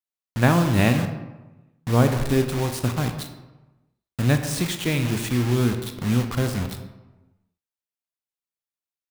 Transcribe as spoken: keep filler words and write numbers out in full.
Now and then, ride clear towards the height, and let us exchange a few words in your presence.